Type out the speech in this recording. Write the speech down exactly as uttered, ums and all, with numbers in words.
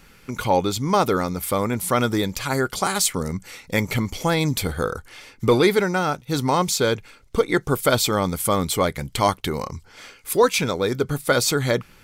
and called his mother on the phone in front of the entire classroom and complained to her. Believe it or not, his mom said, "Put your professor on the phone so I can talk to him." Fortunately, the professor had